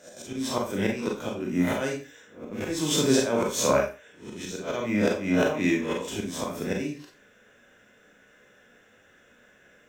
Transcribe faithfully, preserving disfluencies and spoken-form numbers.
do time for me, look up at U K. Please also visit our website, which is at w w w dot two time for me